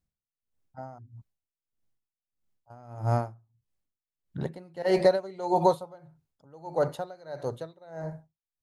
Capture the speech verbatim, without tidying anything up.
हाँ हाँ हाँ। लेकिन क्या ही करे भाई, लोगों को सब लोगों को अच्छा लग रहा है तो चल रहा है।